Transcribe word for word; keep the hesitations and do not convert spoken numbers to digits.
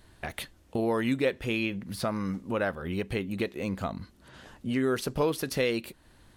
or you get paid some whatever, you get paid, you get income. You're supposed to take